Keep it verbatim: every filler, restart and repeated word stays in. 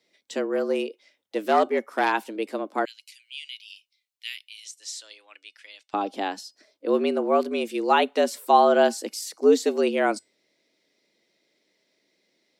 to really develop your craft and become a part of the community that is the So You Want to Be Creative podcast. It would mean the world to me if you liked us, followed us exclusively here on